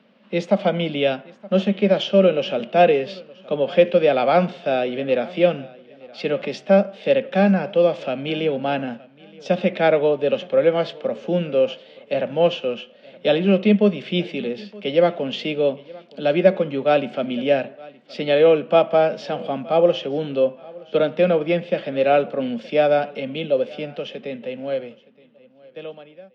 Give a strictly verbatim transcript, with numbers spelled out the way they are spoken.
Esta familia no se queda solo en los altares como objeto de alabanza y veneración, sino que está cercana a toda familia humana, se hace cargo de los problemas profundos, hermosos y al mismo tiempo difíciles que lleva consigo la vida conyugal y familiar, señaló el Papa San Juan Pablo segundo durante una audiencia general pronunciada en mil novecientos setenta y nueve. De la humanidad.